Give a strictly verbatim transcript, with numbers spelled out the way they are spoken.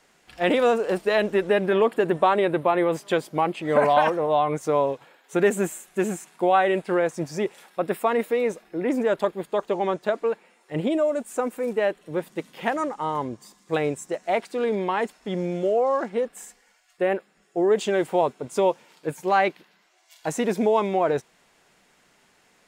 And he was then then they looked at the bunny, and the bunny was just munching around along. So so this is this is quite interesting to see. But the funny thing is, recently I talked with Doctor Roman Töppel, and he noted something that with the cannon-armed planes, there actually might be more hits than originally thought. But so it's like I see this more and more. There's